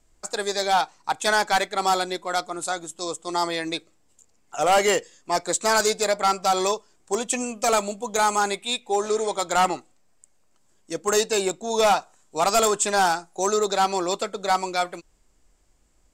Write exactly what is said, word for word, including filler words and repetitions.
శాస్త్ర విధిగా అర్చనా కార్యక్రమాలన్నీ కూడా కొనసాగిస్తూ వస్తున్నామండి. అలాగే మా కృష్ణానదీ తీర ప్రాంతాల్లో పులిచింతల ముంపు గ్రామానికి కోళ్ళూరు ఒక గ్రామం. ఎప్పుడైతే ఎక్కువగా వరదలు వచ్చినా కోళ్ళూరు గ్రామం లోతట్టు గ్రామం కాబట్టి